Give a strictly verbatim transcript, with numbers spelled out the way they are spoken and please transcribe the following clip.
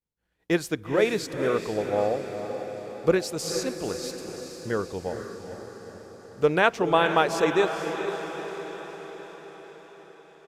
It's the greatest miracle of all, but it's the simplest miracle of all. The natural mind might say this: